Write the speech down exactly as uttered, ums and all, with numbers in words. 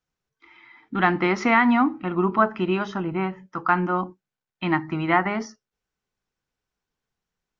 Durante ese año, el grupo adquirió solidez tocando en actividades